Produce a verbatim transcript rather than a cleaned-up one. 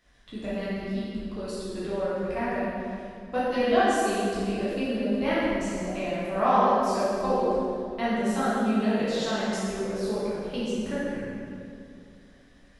keep an enemy heaped close to the door of the cabin, but there does seem to be a feeling of dampness in the air, for all looks so cold, and the sun, you notice, shines through a sort of hazy curtain.